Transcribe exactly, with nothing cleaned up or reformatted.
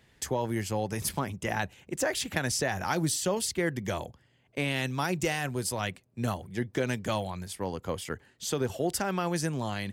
twelve years old. It's my dad. It's actually kind of sad. I was so scared to go. And my dad was like, no, you're going to go on this roller coaster. So the whole time I was in line,